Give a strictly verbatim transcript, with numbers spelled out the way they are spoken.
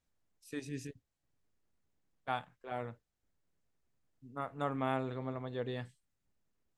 Sí, sí, sí. Ah, claro. No- normal, como la mayoría.